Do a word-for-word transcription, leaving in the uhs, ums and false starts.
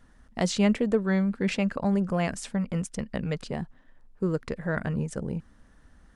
As she entered the room, Grushenka only glanced for an instant at Mitya, who looked at her uneasily.